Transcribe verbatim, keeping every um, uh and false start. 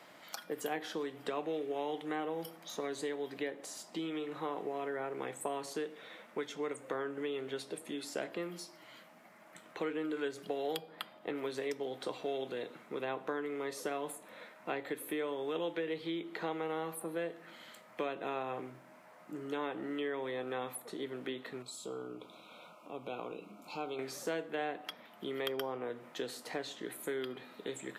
It's actually double-walled metal, so I was able to get steaming hot water out of my faucet, which would have burned me in just a few seconds. Put it into this bowl and was able to hold it without burning myself. I could feel a little bit of heat coming off of it, but um, not nearly enough to even be concerned about it. Having said that, you may want to just test your food if you're